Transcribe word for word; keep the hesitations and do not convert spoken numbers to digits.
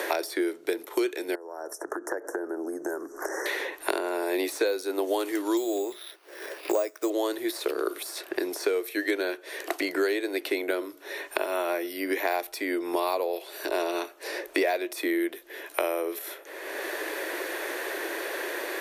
lives who have been put in their lives to protect them and lead them. Uh, and he says, and the one who rules like the one who serves. And so if you're going to be great in the kingdom, uh, you have to model uh, the attitude of